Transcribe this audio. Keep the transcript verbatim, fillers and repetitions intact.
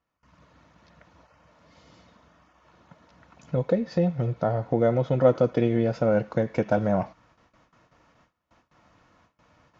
Ok, sí, ta- juguemos un rato a trivia a ver qué, qué tal me va.